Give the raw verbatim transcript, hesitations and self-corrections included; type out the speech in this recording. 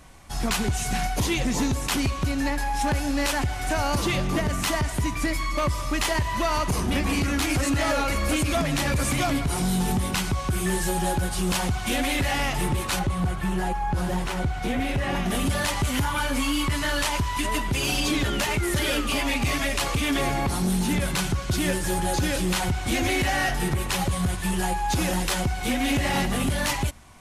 Yeah. Cause you speaking that slang that I talk, yeah. That sassy tempo with that walk. Maybe the reason that all the team may never see me. I'm years older, but you like. Give me that. You be talking like you like what I got. Give me that. I know you like it how I lead and I like you could be in the back saying give me, give me, give me. I'm years older, but you like. Give me that. You be talking like you like what I got. Give me that. I know you like it.